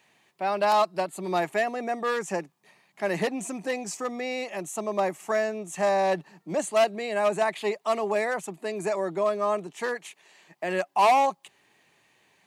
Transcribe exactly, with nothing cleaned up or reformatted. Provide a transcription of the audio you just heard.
Found out that some of my family members had kind of hidden some things from me, and some of my friends had misled me, and I was actually unaware of some things that were going on at the church. And it all